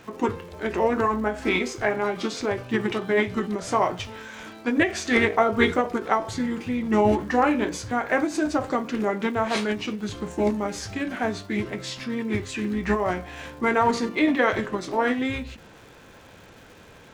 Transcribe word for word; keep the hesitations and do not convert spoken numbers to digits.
I put it all around my face and I just like give it a very good massage. The next day I wake up with absolutely no dryness. Now ever since I've come to London, I have mentioned this before, my skin has been extremely extremely dry. When I was in India it was oily.